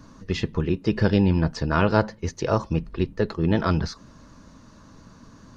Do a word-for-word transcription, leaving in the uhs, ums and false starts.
lesbische Politikerin im Nationalrat ist sie auch Mitglied der Grünen Andersrum.